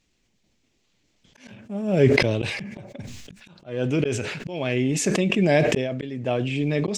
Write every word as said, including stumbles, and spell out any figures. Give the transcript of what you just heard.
Ai, cara. Aí é dureza. Bom, aí você tem que, né, ter habilidade de negociar.